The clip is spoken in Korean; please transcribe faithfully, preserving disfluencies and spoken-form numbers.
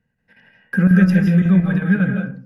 그런데 재밌는 건 뭐냐면